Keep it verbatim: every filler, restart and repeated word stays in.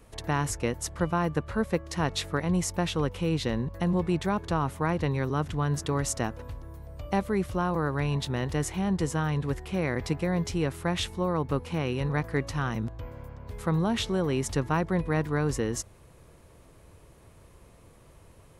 baskets provide the perfect touch for any special occasion, and will be dropped off right on your loved one's doorstep. Every flower arrangement is hand-designed with care to guarantee a fresh floral bouquet in record time. From lush lilies to vibrant red roses,